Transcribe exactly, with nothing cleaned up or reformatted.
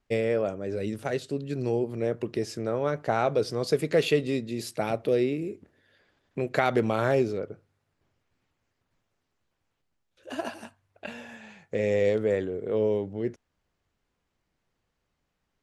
É, ué, mas aí faz tudo de novo, né? Porque senão acaba, senão você fica cheio de, de estátua aí, não cabe mais, velho. É, velho, ô, muito